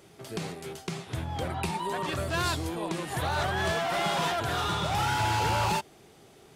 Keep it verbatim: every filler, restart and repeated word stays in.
Per chi vorrebbe solo farlo parte.